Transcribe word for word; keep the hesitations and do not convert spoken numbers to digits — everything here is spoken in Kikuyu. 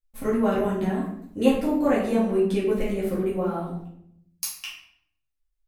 bũrũri wa Rwanda nĩatongoragia mũingĩ gũtheria bũrũri wao.